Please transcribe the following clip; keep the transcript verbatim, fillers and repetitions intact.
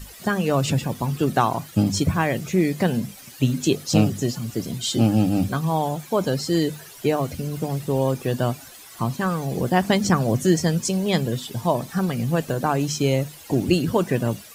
这样也有小小帮助到其他人去更理解心理咨商这件事。嗯嗯嗯。然后或者是也有听众说，觉得好像我在分享我自身经验的时候，他们也会得到一些鼓励，或觉得